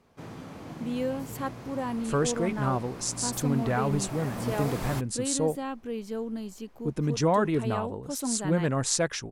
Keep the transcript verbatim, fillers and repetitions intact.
First great novelists to endow his women with independence of soul. With the majority of novelists, women are sexual.